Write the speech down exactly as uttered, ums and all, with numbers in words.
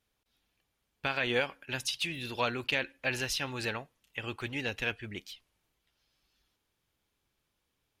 Par ailleurs, l'Institut du droit local alsacien-mosellan est reconnu d'intérêt public.